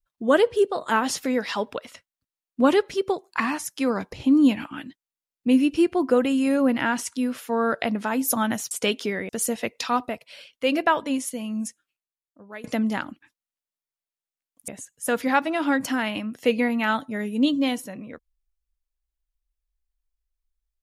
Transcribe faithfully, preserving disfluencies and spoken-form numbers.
What do people ask for your help with? What do people ask your opinion on? Maybe people go to you and ask you for advice on a particular specific topic. Think about these things, write them down. Yes. So if you're having a hard time figuring out your uniqueness and your